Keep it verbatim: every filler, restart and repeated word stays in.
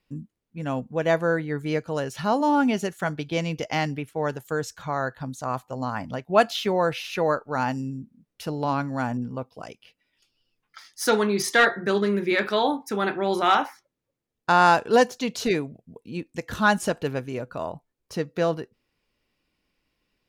you know, whatever your vehicle is, how long is it from beginning to end before the first car comes off the line? Like, what's your short run to long run look like? So when you start building the vehicle to when it rolls off? Uh, let's do two. You, the concept of a vehicle to build it.